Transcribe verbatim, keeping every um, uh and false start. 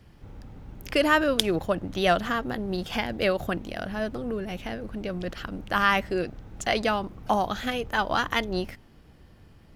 คือถ้าเบลอยู่คนเดียวถ้ามันมีแค่เบลคนเดียวถ้าต้องดูแลแค่เบลคนเดียวเบลทำได้คือจะยอมออกให้แต่ว่าอันนี้